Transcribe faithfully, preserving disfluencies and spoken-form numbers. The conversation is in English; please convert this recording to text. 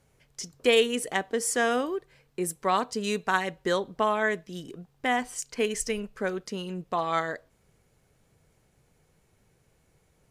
Today's episode is brought to you by Built Bar, the best tasting protein bar.